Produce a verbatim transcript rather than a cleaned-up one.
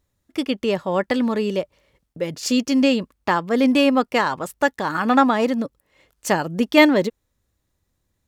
ക്ക് കിട്ടിയ ഹോട്ടൽ മുറിയിലെ ബെഡ്ഷീറ്റിന്റെയും ടവലിന്റെയുമൊക്കെ അവസ്ഥ കാണണമായിരുന്നു; ഛർദ്ദിക്കാൻ വരും.